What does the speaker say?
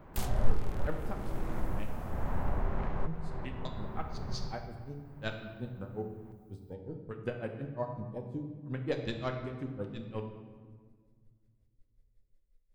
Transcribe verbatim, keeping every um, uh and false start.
Every time speak of the accents I was in that I didn't know was there, or that I didn't know I can get to, or maybe I did not get to, but I didn't know